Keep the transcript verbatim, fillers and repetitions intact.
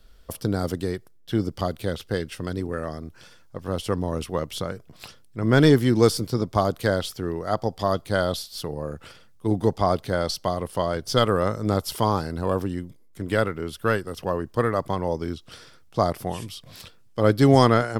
to navigate to the podcast page from anywhere on Professor Amar's website. You know, many of you listen to the podcast through Apple Podcasts or Google Podcasts, Spotify, et cetera, and that's fine. However you can get it is great. That's why we put it up on all these platforms. But I do want to